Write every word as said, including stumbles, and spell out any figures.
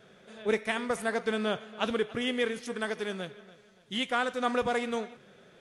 ഒരു ക്യാമ്പസിനകത്ത് നിന്ന്, അതും ഒരു പ്രീമിയർ ഇൻസ്റ്റിറ്റ്യൂട്ടിനകത്ത് നിന്ന്. ഈ കാലത്ത് നമ്മൾ പറയുന്നു